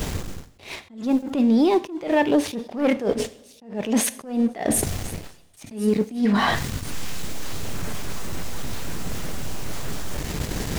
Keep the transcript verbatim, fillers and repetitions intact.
Alguien tenía que enterrar los recuerdos, pagar las cuentas, seguir viva.